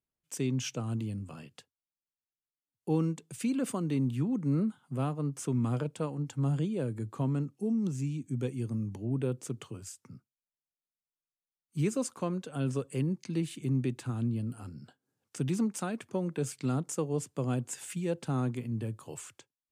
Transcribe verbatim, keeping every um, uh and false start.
zehn Stadien weit. Und viele von den Juden waren zu Martha und Maria gekommen, um sie über ihren Bruder zu trösten. Jesus kommt also endlich in Bethanien an. Zu diesem Zeitpunkt ist Lazarus bereits vier Tage in der Gruft.